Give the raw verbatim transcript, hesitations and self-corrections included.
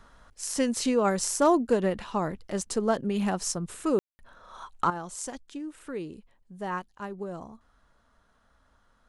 Since you are so good at heart as to let me have some food, I'll set you free, that I will."